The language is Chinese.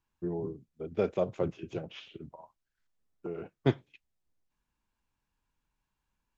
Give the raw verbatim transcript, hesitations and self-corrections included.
就人在沾番茄酱吃嘛。对，